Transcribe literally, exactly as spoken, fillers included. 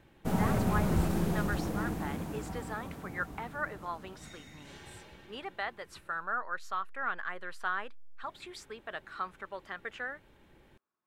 That's why the Sleep Number Smart Bed is designed for your ever-evolving sleep needs. Need a bed that's firmer or softer on either side? Helps you sleep at a comfortable temperature?